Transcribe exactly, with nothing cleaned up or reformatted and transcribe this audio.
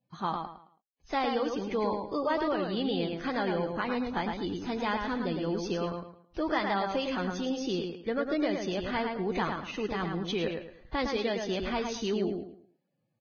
好，在游行中，厄瓜多尔移民看到有华人团体参加他们的游行，都感到非常惊喜，人们跟着节拍鼓掌，竖大拇指，伴随着节拍起舞。